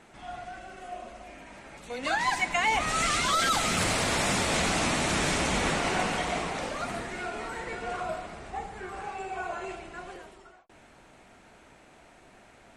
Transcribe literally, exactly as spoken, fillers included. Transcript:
Coño, que se cae.